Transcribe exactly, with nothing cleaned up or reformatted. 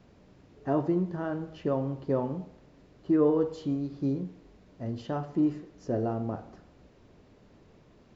Alvin Tan Cheong Kheng Teo Chee Hean and Shaffiq Selamat